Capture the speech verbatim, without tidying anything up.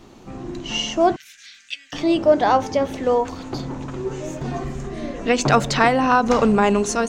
Schutz im Krieg und auf der Flucht. Recht auf Teilhabe und Meinungsäußerung.